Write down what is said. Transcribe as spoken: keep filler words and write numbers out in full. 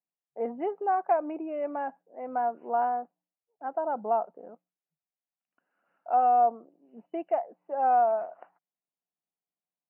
Is this knockout media in my in my live? I thought I blocked him. Um, Sika, uh,